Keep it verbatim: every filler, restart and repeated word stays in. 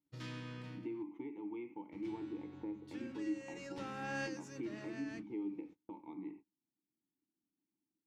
They would create a way for anyone to access anybody's iPhone and obtain any detail that's stored on it.